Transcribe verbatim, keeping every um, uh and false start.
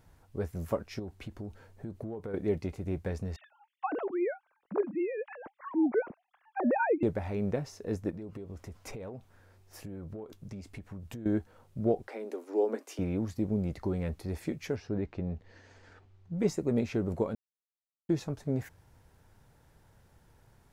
with virtual people who go about their day-to-day business. The idea behind this is that they'll be able to tell through what these people do what kind of raw materials they will need going into the future, so they can basically make sure we've got to do something.